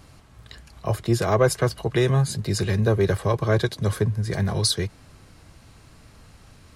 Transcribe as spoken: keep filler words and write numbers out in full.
Auf diese Arbeitsplatzprobleme sind diese Länder weder vorbereitet, noch finden sie einen Ausweg.